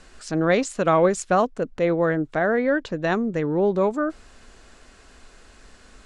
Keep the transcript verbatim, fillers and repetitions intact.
and race that always felt that they were inferior to them they ruled over?